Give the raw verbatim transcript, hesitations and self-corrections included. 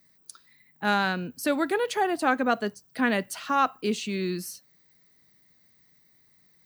Um, so we're going to try to talk about the t- kind of top issues